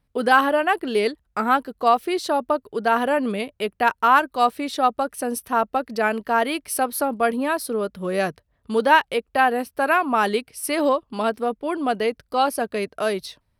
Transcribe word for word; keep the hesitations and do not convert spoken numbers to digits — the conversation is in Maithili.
उदाहरणक लेल, अहाँक कॉफी शॉपक उदाहरणमे एकटा आर कॉफी शॉपक संस्थापक जानकारीक सबसँ बढ़िया स्रोत होयत, मुदा एकटा रेस्तरां मालिक सेहो महत्वपूर्ण मदति कऽ सकैत अछि।